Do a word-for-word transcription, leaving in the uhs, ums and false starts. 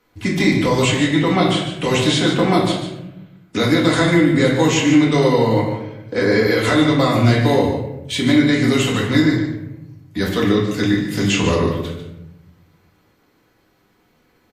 Και τι, το έδωσε και εκεί το μάτς. Το έστησε το μάτς. Δηλαδή, όταν χάνει ο Ολυμπιακός ή με το. Ε, χάνει τον Παναθηναϊκό, σημαίνει ότι έχει δώσει το παιχνίδι. Γι' αυτό λέω ότι θέλει, θέλει σοβαρότητα.